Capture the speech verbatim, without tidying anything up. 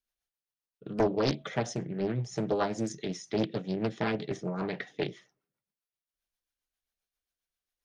The white crescent moon symbolizes a state of unified Islamic faith.